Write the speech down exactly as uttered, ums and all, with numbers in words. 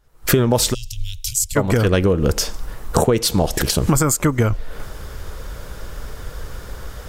Filmen bara slutar med att skugga till golvet. Skitsmart liksom. Men sen skugga.